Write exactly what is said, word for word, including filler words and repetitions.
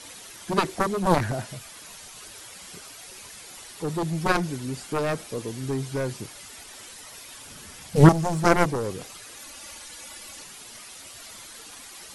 Direkt ya. O da güzeldir. Listeye at bak, onu da izlersin. Yıldızlara doğru.